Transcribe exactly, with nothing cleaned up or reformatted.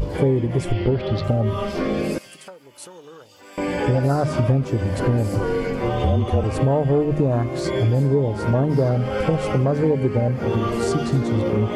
afraid that this would burst his gun. The chart looked so alluring. And at last he ventured the experiment. He cut a small hole with the axe, and then Will, lying down, thrust the muzzle of the gun over six inches beneath